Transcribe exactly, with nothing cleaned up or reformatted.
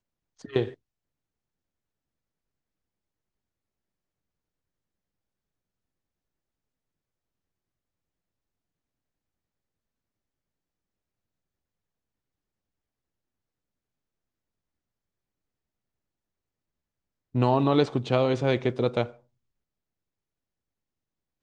Sí, no, no la he escuchado, ¿esa de qué trata?